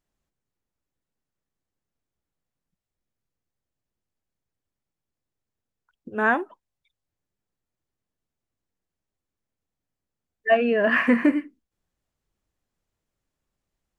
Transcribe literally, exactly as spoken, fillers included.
نعم. ايوه.